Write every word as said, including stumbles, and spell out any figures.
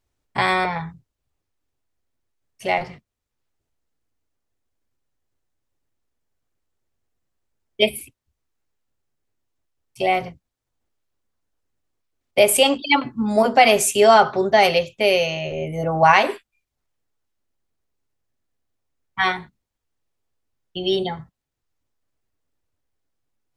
Ah, claro. Dec- claro. Decían que era muy parecido a Punta del Este de, de Uruguay. Ah, divino.